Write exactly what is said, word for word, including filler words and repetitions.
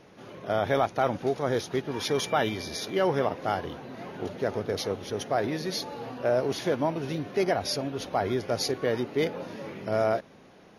uh, relatar um pouco a respeito dos seus países. E ao relatarem o que aconteceu nos seus países, uh, os fenômenos de integração dos países da C P L P, uh,